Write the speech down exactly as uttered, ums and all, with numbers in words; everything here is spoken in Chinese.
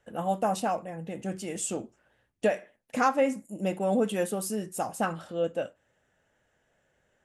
然后到下午两点就结束。对，咖啡美国人会觉得说是早上喝的。